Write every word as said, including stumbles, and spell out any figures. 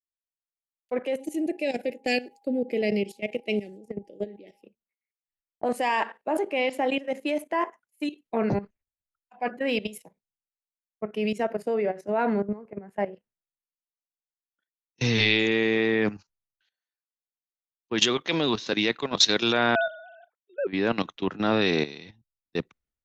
Porque esto siento que va a afectar como que la energía que tengamos en todo el viaje. O sea, ¿vas a querer salir de fiesta, sí o no? Aparte de Ibiza, porque Ibiza, pues obvio, a eso vamos, ¿no? ¿Qué más hay? Eh, pues yo creo que me gustaría conocer la, la vida nocturna de, de